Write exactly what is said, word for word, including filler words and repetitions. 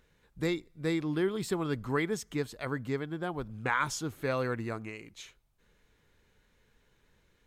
They they literally said one of the greatest gifts ever given to them with massive failure at a young age.